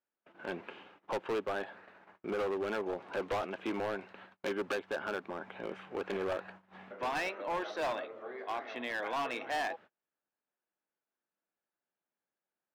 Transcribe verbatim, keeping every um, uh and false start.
And hopefully by middle of the winter we'll have bought in a few more and maybe break that hundred mark with, with any luck. Buying or selling? Auctioneer Lonnie Hatt.